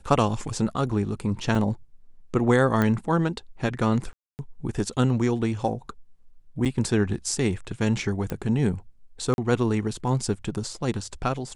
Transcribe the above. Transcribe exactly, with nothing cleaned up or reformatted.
cut off was an ugly-looking channel, but where our informant had gone through with his unwieldy hulk, we considered it safe to venture with a canoe, so readily responsive to the slightest paddle stroke.